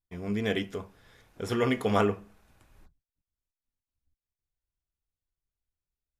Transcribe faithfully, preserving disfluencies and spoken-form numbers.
un dinerito. Eso es lo único malo.